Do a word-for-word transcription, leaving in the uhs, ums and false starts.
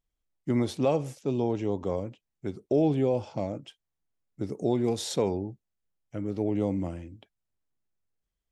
You must love the Lord your God with all your heart, with all your soul, and with all your mind.